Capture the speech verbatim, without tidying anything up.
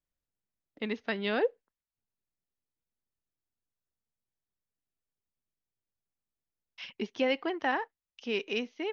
¿En español? Es que haz de cuenta que ese